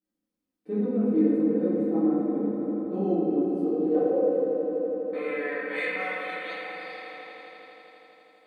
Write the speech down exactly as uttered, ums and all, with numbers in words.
¿Qué tú prefieres o qué te gusta más ver? Tú, como decisión tuya propia. Eh, ver una película con,